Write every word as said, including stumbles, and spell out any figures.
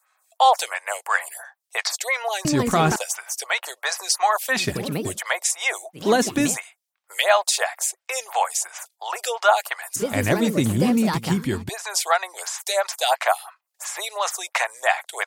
Ultimate no-brainer. It streamlines your processes to make your business more efficient, which makes you less busy. Mail checks, invoices, legal documents, and everything you need to keep your business running with Stamps dot com. Seamlessly connect with